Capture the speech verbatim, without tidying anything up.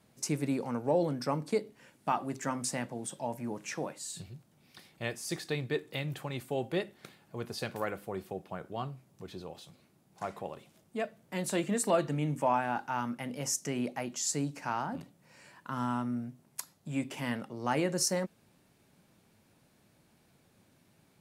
activity on a Roland drum kit, but with drum samples of your choice. Mm-hmm. And it's sixteen bit and twenty-four bit with a sample rate of forty-four point one, which is awesome. High quality. Yep, and so you can just load them in via um, an S D H C card. Mm. Um, you can layer the sample.